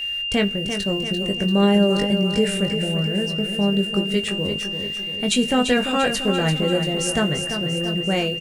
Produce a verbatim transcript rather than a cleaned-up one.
Temperance told me that the mild and indifferent mourners were fond of good victuals, and she thought their hearts were lighter than their stomachs when they went away.